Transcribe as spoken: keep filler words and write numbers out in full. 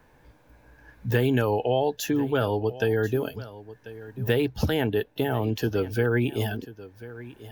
They know all too well what they are doing. They planned it down to the very end.